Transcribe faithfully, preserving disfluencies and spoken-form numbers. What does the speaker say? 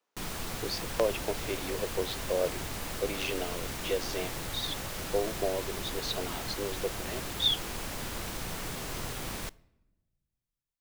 Você pode conferir o repositório original de exemplos ou módulos mencionados nos documentos.